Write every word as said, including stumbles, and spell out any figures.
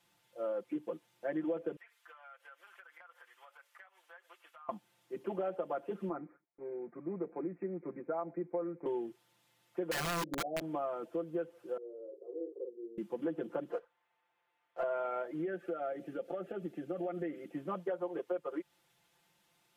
uh, people. And it was a big uh, the military garrison. It was a camp which is armed. It took us about six months to, to do the policing, to disarm people, to take away the armed uh, soldiers uh, away from the population centers. Uh, yes, uh, it is a process. It is not one day. It is not just only paper.